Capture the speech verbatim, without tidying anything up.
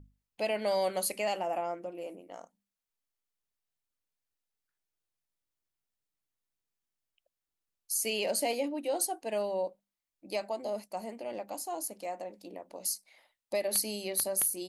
pero no, no se queda ladrándole ni nada. Sí, o sea, ella es bullosa, pero ya cuando estás dentro de la casa se queda tranquila, pues. Pero sí, o sea, sí.